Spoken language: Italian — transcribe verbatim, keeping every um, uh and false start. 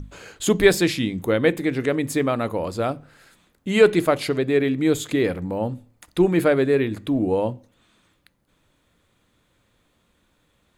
Su P S cinque, metti che giochiamo insieme a una cosa, io ti faccio vedere il mio schermo, tu mi fai vedere il tuo,